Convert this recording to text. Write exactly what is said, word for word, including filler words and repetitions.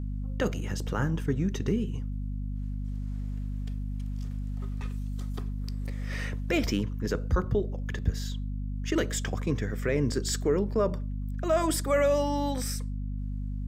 Dougie has planned for you today. Betty is a purple octopus. She likes talking to her friends at Squirrel Club. Hello, squirrels!